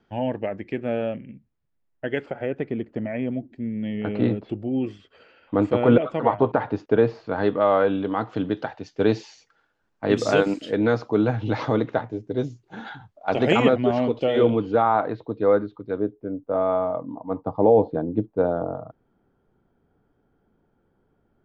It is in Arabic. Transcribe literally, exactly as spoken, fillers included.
نهار بعد كده، حاجات في حياتك الاجتماعية ممكن آه، اكيد. تبوظ. ما انت كل فلا ما انت طبعا. محطوط تحت ستريس، هيبقى اللي معاك في البيت تحت ستريس، هيبقى بالظبط. الناس كلها اللي حواليك تحت ستريس. هتلاقيك عمال صحيح، ما هو تشخط انت. فيهم وتزعق، اسكت يا واد، اسكت يا بنت انت. ما انت خلاص يعني جبت